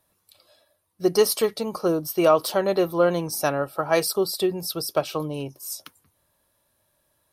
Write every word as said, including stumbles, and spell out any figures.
The district includes the Alternative Learning Center for high school students with special needs.